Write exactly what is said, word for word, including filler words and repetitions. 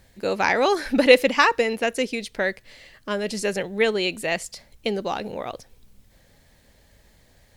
go viral. But if it happens, that's a huge perk um, that just doesn't really exist in the blogging world.